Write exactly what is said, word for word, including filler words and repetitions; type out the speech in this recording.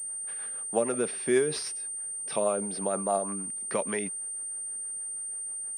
One of the first times my mum got me